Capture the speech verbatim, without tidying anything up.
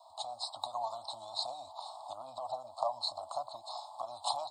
chance to get over there to U S A. They really don't have any problems with their country, but it's a chance